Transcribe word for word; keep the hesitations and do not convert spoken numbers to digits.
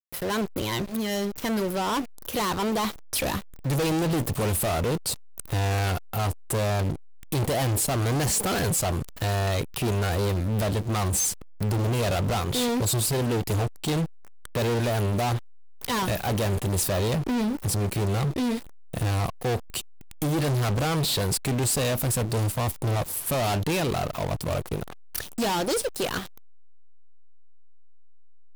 förväntningar. Jag kan nog vara krävande, tror jag. Du var inne lite på det förut. Eh, att eh, inte ensam, men nästan ensam eh, kvinna i en väldigt mansdominerad bransch. Mm. Och så ser det ut i hockeyn. Där är det väl enda ja. eh, agenten i Sverige mm. som är kvinna. Mm. Eh, och i den här branschen, skulle du säga faktiskt att du har haft några fördelar av att vara kvinna? Ja, det tycker jag.